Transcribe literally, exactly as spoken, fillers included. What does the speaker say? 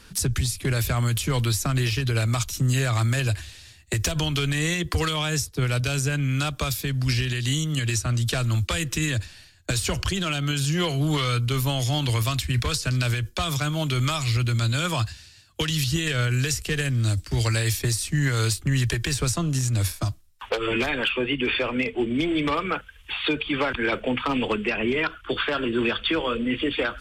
C'est puisque la fermeture de Saint-Léger de la Martinière à Melle est abandonnée. Pour le reste, la Dasen n'a pas fait bouger les lignes. Les syndicats n'ont pas été surpris dans la mesure où, devant rendre vingt-huit postes, elles n'avaient pas vraiment de marge de manœuvre. Olivier Lesquelen pour la F S U S N U I P P soixante-dix-neuf. Euh, là, elle a choisi de fermer au minimum, ce qui va la contraindre derrière pour faire les ouvertures nécessaires.